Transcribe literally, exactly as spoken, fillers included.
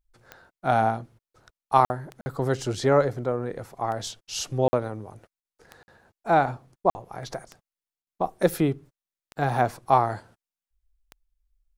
uh, r converges to zero if and only if r is smaller than one. Uh, well, why is that? Well, if we uh, have r